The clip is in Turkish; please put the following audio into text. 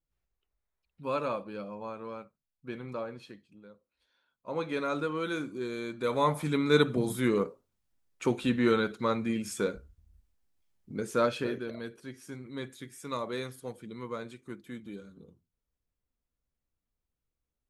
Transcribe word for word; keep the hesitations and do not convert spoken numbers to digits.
Var abi ya, var var. Benim de aynı şekilde. Ama genelde böyle e, devam filmleri bozuyor. Çok iyi bir yönetmen değilse. Mesela şeyde Öyle. Matrix'in Matrix'in abi en son filmi bence kötüydü yani.